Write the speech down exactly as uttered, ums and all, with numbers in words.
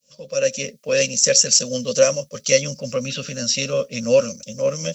para que pueda iniciarse el segundo tramo, porque hay un compromiso financiero enorme, enorme